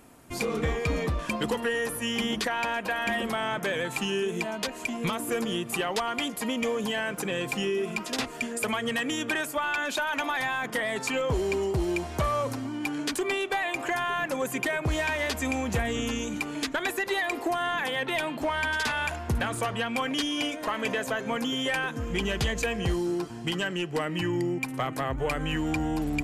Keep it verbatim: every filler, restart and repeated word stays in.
Me kopesi ka dai ma befie masem yeti awa mintimi no hiant na fie samanye na ni breswa sha na maya ka chiro oh to me ben kra no sikemu ya yenti hujai na me se de nkwa ya de nkwa dan so bia money kwa me despite money ya binya bian chami o binya mi boami o papa boami o